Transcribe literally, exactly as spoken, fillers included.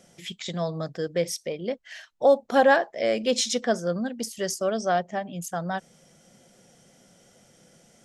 fikrin olmadığı besbelli. O para e, geçici kazanılır. Bir süre sonra zaten insanlar